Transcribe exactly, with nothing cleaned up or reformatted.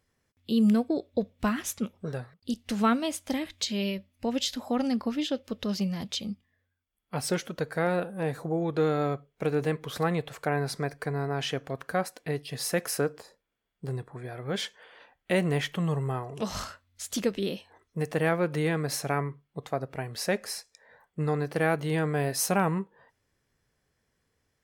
и много опасно. Да. И това ме е страх, че повечето хора не го виждат по този начин. А също така е хубаво да предадем посланието в крайна сметка на нашия подкаст, е, че сексът, да не повярваш, е нещо нормално. Ох, стига бие. Не трябва да имаме срам от това да правим секс, но не трябва да имаме срам